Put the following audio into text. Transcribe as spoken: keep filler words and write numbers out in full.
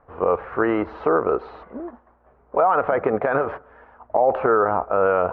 a free service. Well, and if I can kind of alter uh,